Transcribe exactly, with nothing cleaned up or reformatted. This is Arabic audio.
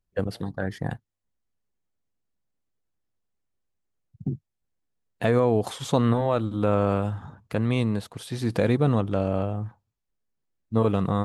يا ما سمعتهاش يعني. ايوه، وخصوصا ان هو ال كان مين، سكورسيزي تقريبا ولا نولان؟ اه.